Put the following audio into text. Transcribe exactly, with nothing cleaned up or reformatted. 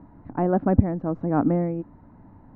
I left my parents' house, I got married.